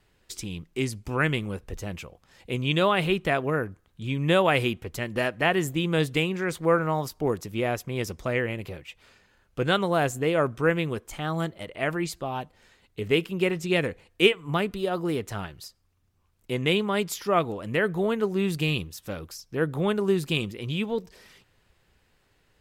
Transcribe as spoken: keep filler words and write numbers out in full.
team is brimming with potential. And you know I hate that word. You know I hate potential. That, that is the most dangerous word in all of sports, if you ask me, as a player and a coach. But nonetheless, they are brimming with talent at every spot. If they can get it together, it might be ugly at times. And they might struggle. And they're going to lose games, folks. They're going to lose games. And you will...